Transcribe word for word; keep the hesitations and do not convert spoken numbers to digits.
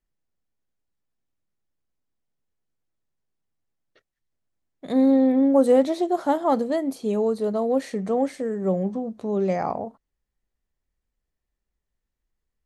嗯，我觉得这是一个很好的问题。我觉得我始终是融入不了。